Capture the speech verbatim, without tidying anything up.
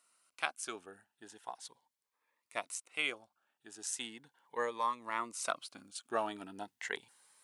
Cat silver is a fossil. Cat's tail is a seed or a long round substance growing on a nut tree.